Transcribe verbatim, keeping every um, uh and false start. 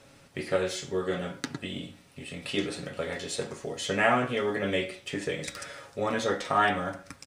because we're going to be using keyless image like I just said before. So now in here we're going to make two things. One is our timer,